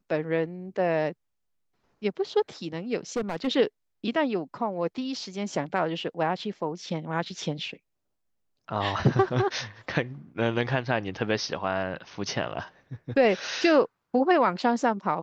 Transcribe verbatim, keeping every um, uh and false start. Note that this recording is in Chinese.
本人的也不是说体能有限吧，就是一旦有空，我第一时间想到的就是我要去浮潜，我要去潜水。哦，看能能看出来你特别喜欢浮潜了。对，就不会往山上跑，